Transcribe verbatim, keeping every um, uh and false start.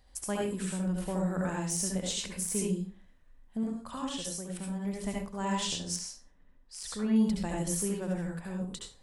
slightly from before her eyes so that she could see, and looked cautiously from under thick lashes, screened by the sleeve of her coat.